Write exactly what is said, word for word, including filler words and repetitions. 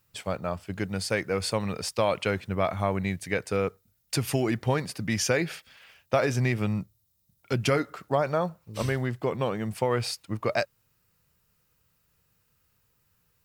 right now, for goodness sake. There was someone at the start joking about how we needed to get to, to forty points to be safe. That isn't even a joke right now. I mean, we've got Nottingham Forest, we've got